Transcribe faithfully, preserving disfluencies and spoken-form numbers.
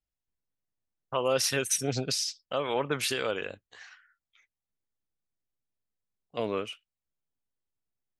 Hala şey sinir. Abi orada bir şey var ya. Olur.